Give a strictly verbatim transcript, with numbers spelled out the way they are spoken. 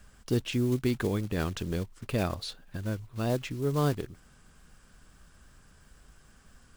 that you would be going down to milk the cows, and I'm glad you reminded me.